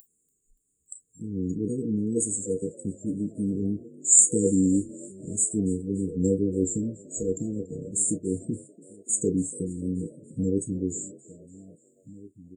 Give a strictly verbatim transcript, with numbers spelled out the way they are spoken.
Um, it doesn't mean this is like a completely even, steady uh, stream of really no variation. So kind of like a super steady stream, and never changes.